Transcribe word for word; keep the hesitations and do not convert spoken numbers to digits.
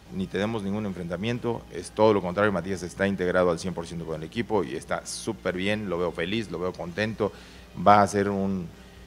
ni tenemos ningún enfrentamiento, es todo lo contrario. Matías está integrado al cien por ciento con el equipo y está súper bien, lo veo feliz, lo veo contento, va a ser un,